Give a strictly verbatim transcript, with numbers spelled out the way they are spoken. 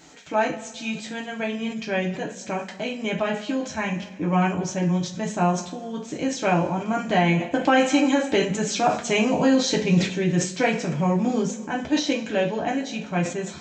Flights due to an Iranian drone that struck a nearby fuel tank. Iran also launched missiles towards Israel on Monday. The fighting has been disrupting oil shipping through the Strait of Hormuz and pushing global energy prices